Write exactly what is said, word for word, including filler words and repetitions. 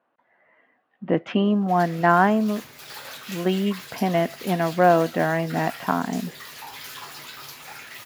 The team won nine league pennants in a row during that time.